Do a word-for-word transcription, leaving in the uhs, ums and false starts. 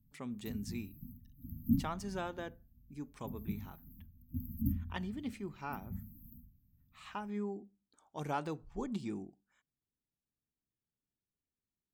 from Gen Z, chances are that you probably haven't. And even if you have, have you, or rather would you,